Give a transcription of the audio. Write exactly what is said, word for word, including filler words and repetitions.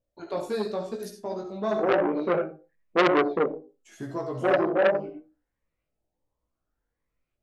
T'en fais, t'en fais des sports de combat? Ouais, bien sûr. Ouais, bien sûr. Tu fais quoi comme Moi, de sport? base,